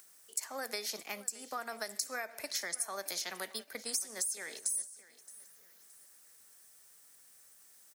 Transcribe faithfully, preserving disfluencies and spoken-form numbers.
Television and D. Bonaventura Pictures Television would be producing the series.